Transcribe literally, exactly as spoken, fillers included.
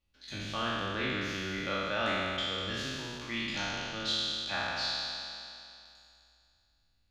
Confine the labor theory of value to a visible pre-capitalist past.